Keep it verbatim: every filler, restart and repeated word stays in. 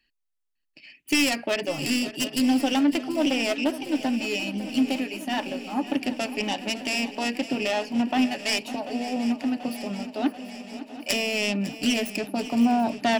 Sí, de acuerdo. Y, y, y no solamente como leerlos, sino también interiorizarlos, ¿no? Porque pues finalmente puede que tú leas una página, de hecho hubo uno que me costó un montón, em, y es que fue como dar